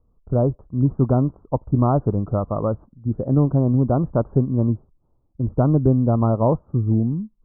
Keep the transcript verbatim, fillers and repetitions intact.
vielleicht nicht so ganz optimal für den Körper. Aber es, die Veränderung kann ja nur dann stattfinden, wenn ich imstande bin, da mal rauszuzoomen